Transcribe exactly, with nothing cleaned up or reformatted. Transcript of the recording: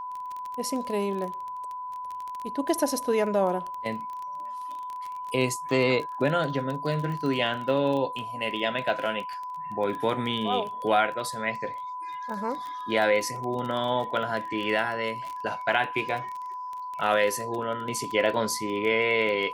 Es increíble. ¿Y tú qué estás estudiando ahora? En- Este, bueno, yo me encuentro estudiando ingeniería mecatrónica. Voy por mi Wow. cuarto semestre Ajá. y a veces uno con las actividades, las prácticas, a veces uno ni siquiera consigue